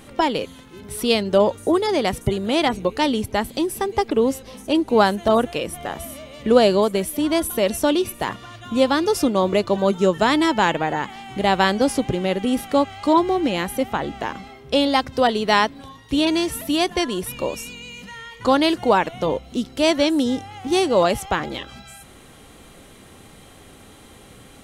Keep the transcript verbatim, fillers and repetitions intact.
Ballet, siendo una de las primeras vocalistas en Santa Cruz en cuanto a orquestas. Luego decide ser solista, llevando su nombre como Giovanna Bárbara, grabando su primer disco Cómo me hace falta. En la actualidad tiene siete discos. Con el cuarto, ¿Y qué de mí?, llegó a España.